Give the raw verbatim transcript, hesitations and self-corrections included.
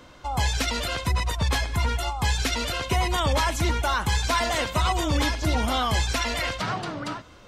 Quem não agitar vai levar um empurrão.